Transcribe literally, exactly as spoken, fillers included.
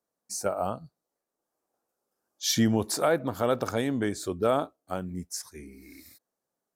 נישאה, שהיא מוצאה את נחלת החיים ביסודה הנצחי.